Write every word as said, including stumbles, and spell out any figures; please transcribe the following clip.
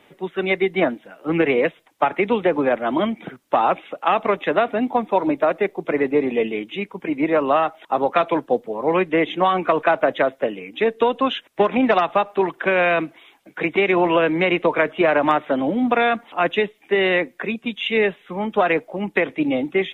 pus în evidență. În rest, Partidul de Guvernământ, P A S, a procedat în conformitate cu prevederile legii cu privire la avocatul poporului, deci nu a încălcat această lege. Totuși, pornind de la faptul că criteriul meritocrație a rămas în umbră, aceste critici sunt oarecum pertinente